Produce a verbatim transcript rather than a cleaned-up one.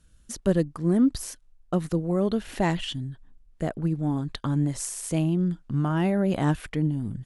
It's but a glimpse of the world of fashion that we want on this same miry afternoon.